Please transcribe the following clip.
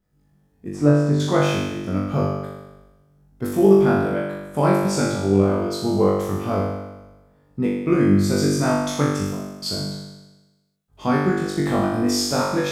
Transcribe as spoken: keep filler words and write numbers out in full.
It's less discretion than a perk. Before the pandemic, five percent of all hours were worked from home. Nick Bloom says it's now twenty-five percent. Hybrid has become an established